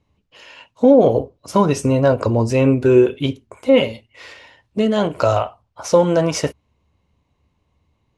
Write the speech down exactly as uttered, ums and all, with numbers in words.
ほう、そうですね。なんかもう全部行って、で、なんか、そんなにせ